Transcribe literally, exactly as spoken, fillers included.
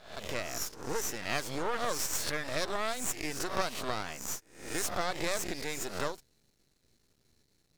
Podcast. Listen as your hosts turn headlines into punchlines. This podcast contains adult